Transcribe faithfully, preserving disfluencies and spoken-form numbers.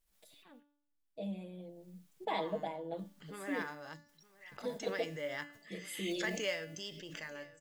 Eh, bello, Mm, bello. Sì. brava, ottima idea. Infatti Sì. è tipica la